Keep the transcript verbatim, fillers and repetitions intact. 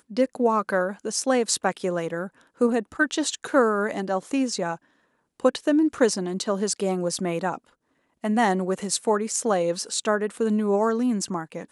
Dick Walker, the slave speculator, who had purchased Kerr and Althea, put them in prison until his gang was made up, and then, with his forty slaves, started for the New Orleans market.